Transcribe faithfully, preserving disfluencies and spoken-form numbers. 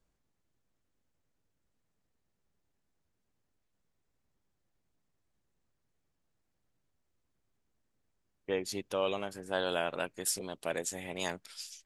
Que sí, todo lo necesario, la verdad que sí me parece genial.